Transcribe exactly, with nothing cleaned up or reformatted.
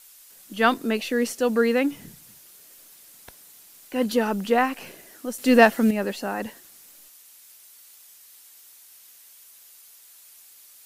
Jump, make sure he's still breathing. Good job, Jack. Let's do that from the other side.